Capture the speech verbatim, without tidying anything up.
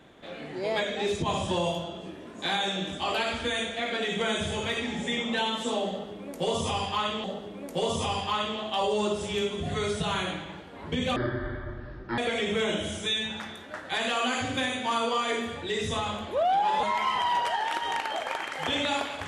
for making this possible. And I'd like to thank Ebony Grants for making Zim Dancehall host our annual, host our annual awards here for the first time. Big up Ebony Grants. And I'd like to thank my wife, Lisa. Big up